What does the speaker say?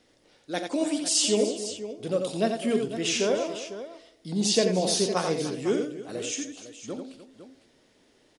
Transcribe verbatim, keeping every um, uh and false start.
La conviction de notre nature de pécheur, initialement séparée de Dieu, à la chute, donc,